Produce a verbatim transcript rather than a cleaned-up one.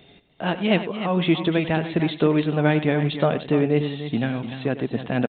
Uh, yeah, I always used to read out silly stories on the radio, and we started doing this. You know, obviously I did the stand-up